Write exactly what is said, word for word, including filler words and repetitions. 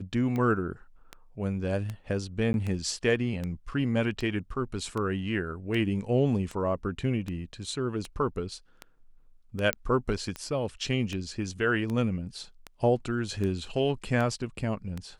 do murder when that has been his steady and premeditated purpose for a year, waiting only for opportunity to serve his purpose, that purpose itself changes his very lineaments, alters his whole cast of countenance,